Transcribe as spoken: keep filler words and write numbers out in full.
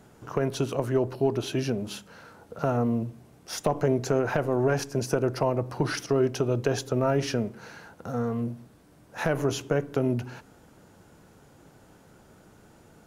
Consequences of your poor decisions, um, stopping to have a rest instead of trying to push through to the destination. Um, have respect and